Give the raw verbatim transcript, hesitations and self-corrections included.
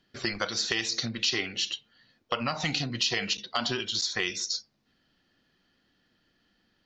Everything that is faced can be changed, but nothing can be changed until it is faced.